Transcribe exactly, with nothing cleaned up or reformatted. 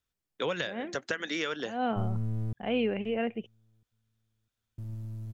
يا ولا انت تمام. بتعمل ايه يا ولا؟ اه، ايوه هي قالت لي